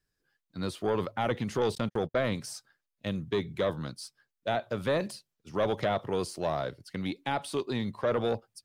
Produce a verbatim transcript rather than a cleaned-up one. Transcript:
in this world of out-of-control central banks and big governments. That event is Rebel Capitalists Live. It's going to be absolutely incredible. It's